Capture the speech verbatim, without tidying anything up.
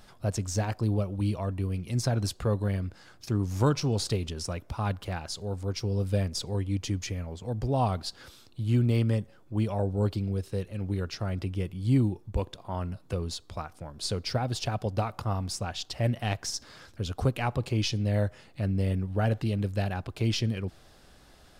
That's exactly what we are doing inside of this program through virtual stages like podcasts or virtual events or YouTube channels or blogs. You name it, we are working with it, and we are trying to get you booked on those platforms. So travis chappell dot com slash ten X. There's a quick application there, and then right at the end of that application, it'll